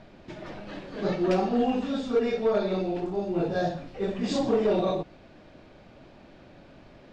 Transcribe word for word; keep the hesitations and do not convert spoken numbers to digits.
Kurang muncul sudah kurang yang umur umur teh. Episode punya orang